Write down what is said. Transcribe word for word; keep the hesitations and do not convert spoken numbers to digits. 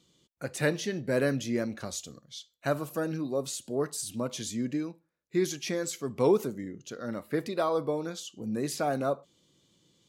Attention BetMGM customers. Have a friend who loves sports as much as you do? Here's a chance for both of you to earn a fifty dollars bonus when they sign up